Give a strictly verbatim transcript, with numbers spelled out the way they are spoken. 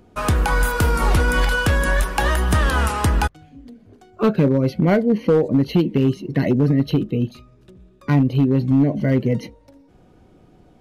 Okay boys, my overall thought on the cheat beast is that he wasn't a cheat beast, and he was not very good.